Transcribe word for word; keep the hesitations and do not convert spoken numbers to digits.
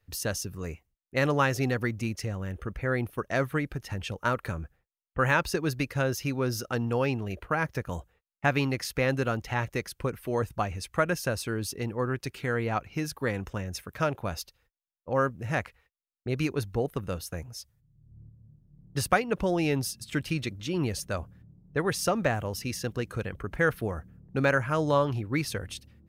obsessively, analyzing every detail and preparing for every potential outcome. Perhaps it was because he was annoyingly practical, having expanded on tactics put forth by his predecessors in order to carry out his grand plans for conquest. Or, heck, maybe it was both of those things. Despite Napoleon's strategic genius, though, there were some battles he simply couldn't prepare for, no matter how long he researched,